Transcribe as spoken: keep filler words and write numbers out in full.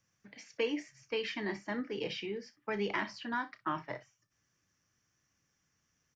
Space Station assembly issues for the Astronaut Office.